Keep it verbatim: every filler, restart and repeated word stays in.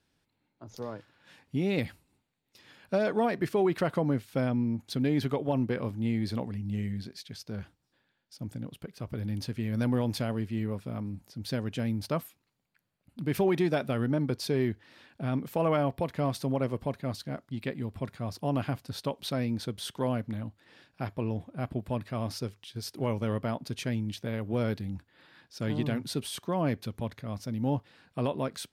That's right. Yeah. Uh, right, before we crack on with um, some news, we've got one bit of news, not really news, it's just uh, something that was picked up at an interview, and then we're on to our review of um, some Sarah Jane stuff. Before we do that, though, remember to um, follow our podcast on whatever podcast app you get your podcast on. I have to stop saying subscribe now. Apple Apple Podcasts have just, well, they're about to change their wording. So oh. you don't subscribe to podcasts anymore. A lot like